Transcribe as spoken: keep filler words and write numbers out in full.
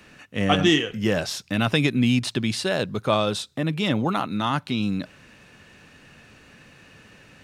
And I did. Yes, and I think it needs to be said because, and again, we're not knocking